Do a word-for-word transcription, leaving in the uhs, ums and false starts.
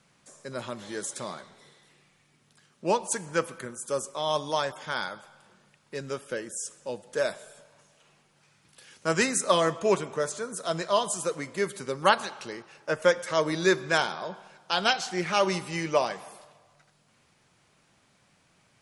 in a hundred years' time? What significance does our life have in the face of death? Now, these are important questions, and the answers that we give to them radically affect how we live now and actually how we view life.